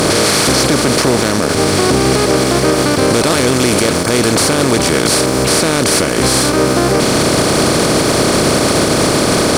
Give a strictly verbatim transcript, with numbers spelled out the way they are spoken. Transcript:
Stupid programmer. But I only get paid in sandwiches. Sad face.